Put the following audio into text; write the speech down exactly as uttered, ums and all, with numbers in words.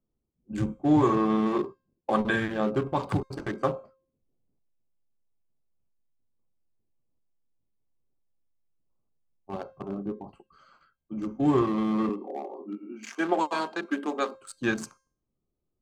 Du coup, euh, on est à deux partout, c'est exact. Ouais, on est à deux partout. Du coup, euh, on- je vais m'orienter plutôt vers tout ce qui est